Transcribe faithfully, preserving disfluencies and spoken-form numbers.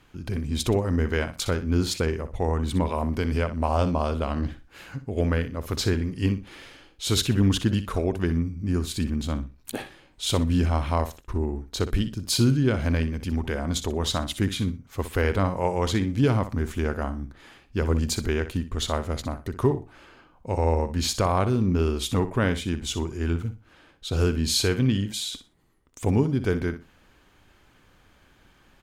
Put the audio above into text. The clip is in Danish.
den historie med hver tre nedslag og prøver ligesom at ramme den her meget, meget lange roman og fortælling ind, så skal vi måske lige kort vende Neil Stephenson, som vi har haft på tapetet tidligere. Han er en af de moderne store science fiction forfattere, og også en, vi har haft med flere gange. Jeg var lige tilbage og kigge på sci-fi snak punktum d k, og vi startede med Snow Crash i episode elleve. Så havde vi Seven Eves, formodentlig den, den